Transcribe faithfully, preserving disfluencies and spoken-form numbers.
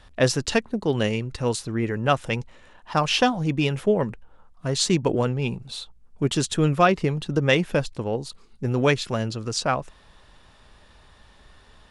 As the technical name tells the reader nothing, how shall he be informed? I see but one means, which is to invite him to the May festivals in the wastelands of the South.